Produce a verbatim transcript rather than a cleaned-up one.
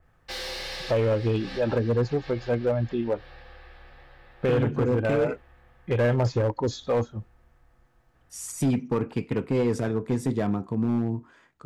Ahí va, sí, y al regreso fue exactamente igual. Pero pues era, era demasiado costoso. Sí, porque creo que es algo que se llama como,